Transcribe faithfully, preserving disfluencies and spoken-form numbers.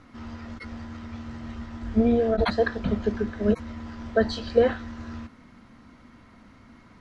Numéro sept, le truc le plus pourri. Bâti clair.